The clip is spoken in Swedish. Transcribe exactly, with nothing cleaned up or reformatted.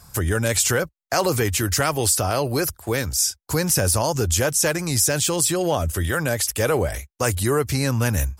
For your next trip, elevate your travel style with Quince. Quince has all the jet-setting essentials you'll want for your next getaway, like European linen,